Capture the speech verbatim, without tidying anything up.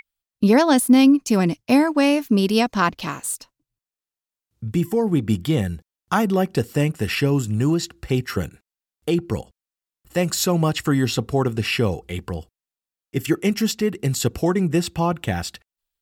You're listening to an Airwave Media Podcast. Before we begin, I'd like to thank the show's newest patron, April. Thanks so much for your support of the show, April. If you're interested in supporting this podcast,